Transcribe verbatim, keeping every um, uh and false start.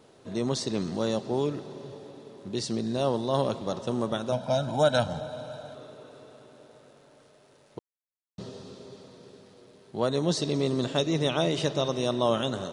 لمسلم ويقول بسم الله والله أكبر، ثم بعده قال وله، ولمسلم من حديث عائشة رضي الله عنها